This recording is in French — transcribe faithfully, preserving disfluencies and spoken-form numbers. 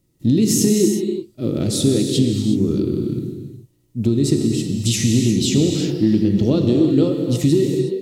Laissez euh, à ceux à qui vous euh, donnez cette diffuser l'émission le même droit de leur diffuser